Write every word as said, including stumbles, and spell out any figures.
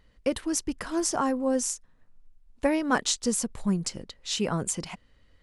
"It was because I was very much disappointed," she answered.